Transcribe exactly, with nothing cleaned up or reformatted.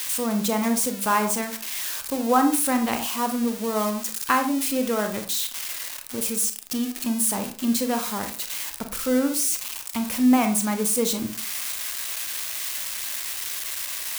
for a generous advisor, the one friend I have in the world, Ivan Fyodorovich, with his deep insight into the heart, approves and commends my decision.